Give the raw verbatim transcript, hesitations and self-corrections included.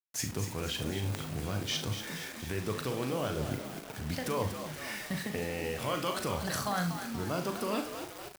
ציטו כל השנים, כמובן, אשתו, ודוקטור אונוע, ביתו. נכון, דוקטור? נכון. ומה הדוקטורט?